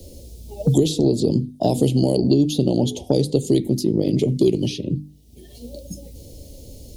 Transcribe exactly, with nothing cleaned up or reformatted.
Gristleism offers more loops and almost twice the frequency range of Buddha Machine.